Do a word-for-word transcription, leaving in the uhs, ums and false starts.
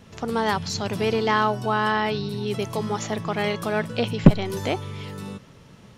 forma de absorber el agua y de cómo hacer correr el color es diferente.